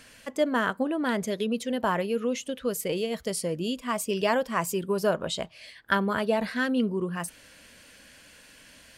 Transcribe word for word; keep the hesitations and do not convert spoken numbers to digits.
حد معقول و منطقی میتونه برای رشد و توسعه اقتصادی تسهیلگر و تاثیرگذار باشه. اما اگر همین گروه هست